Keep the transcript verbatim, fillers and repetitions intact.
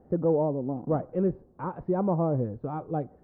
to go all along. Right, and it's I see I'm a hardhead, so I like